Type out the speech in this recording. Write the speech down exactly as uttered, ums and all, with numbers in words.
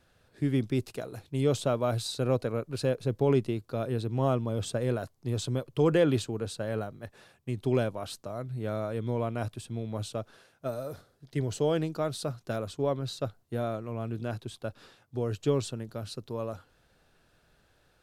hyvin pitkälle, niin jossain vaiheessa se, rotera, se, se politiikka ja se maailma, jossa elät, jossa me todellisuudessa elämme, niin tulee vastaan. Ja, ja me ollaan nähty se muun muassa äh, Timo Soinin kanssa täällä Suomessa, ja me ollaan nyt nähty sitä Boris Johnsonin kanssa tuolla